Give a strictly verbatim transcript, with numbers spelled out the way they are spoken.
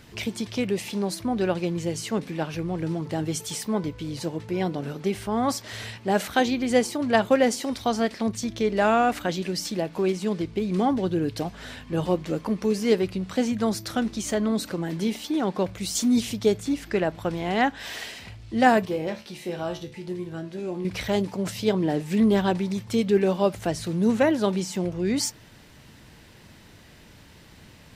Critiquer le financement de l'organisation et plus largement le manque d'investissement des pays européens dans leur défense. La fragilisation de la relation transatlantique est là, fragile aussi la cohésion des pays membres de l'OTAN. L'Europe doit composer avec une présidence Trump qui s'annonce comme un défi encore plus significatif que la première. La guerre qui fait rage depuis deux mille vingt-deux en Ukraine confirme la vulnérabilité de l'Europe face aux nouvelles ambitions russes.